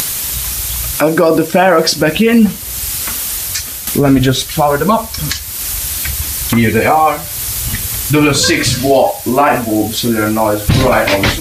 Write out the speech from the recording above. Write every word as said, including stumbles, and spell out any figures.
I've got the Ferox back in. Let me just power them up. Here they are. Those are six watt light bulbs, so they're not as bright.